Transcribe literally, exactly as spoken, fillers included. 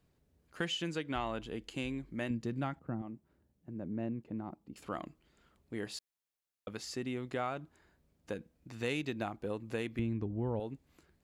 Christians acknowledge a king men did not crown and that men cannot dethrone. We are of a city of God that they did not build, they being the world,